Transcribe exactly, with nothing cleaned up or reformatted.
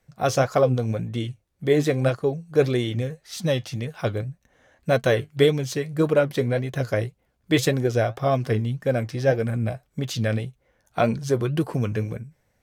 आसा खालामदोंमोन दि बे जेंनाखौ गोरलैयैनो सिनायथिनो हागोन, नाथाय बे मोनसे गोब्राब जेंनानि थाखाय बेसेन गोसा फाहामथायनि गोनांथि जागोन होन्ना मिथिनानै आं जोबोद दुखु मोनदोंमोन।